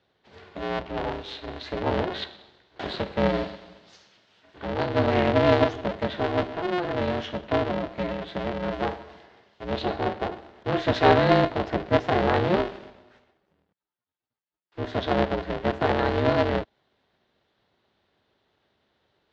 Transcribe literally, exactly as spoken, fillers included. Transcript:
los psicólogos, así que hablando de miedos, porque es algo tan maravilloso todo lo que el Señor nos da en ese cuerpo, no se sabe con certeza el año, no se sabe con certeza el año